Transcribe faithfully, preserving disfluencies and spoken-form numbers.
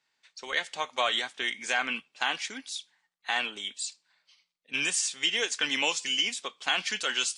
So what you have to talk about, you have to examine plant shoots and leaves. In this video, it's going to be mostly leaves, but plant shoots are just